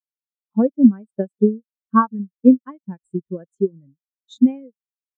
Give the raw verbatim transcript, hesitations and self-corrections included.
Heute meisterst du haben in Alltagssituationen schnell